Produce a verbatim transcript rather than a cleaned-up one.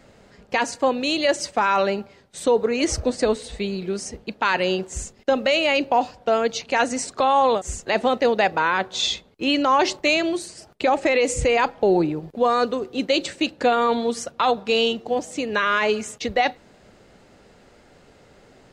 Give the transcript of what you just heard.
Que as famílias falem sobre isso com seus filhos e parentes. Também é importante que as escolas levantem o debate e nós temos que oferecer apoio quando identificamos alguém com sinais de depressão.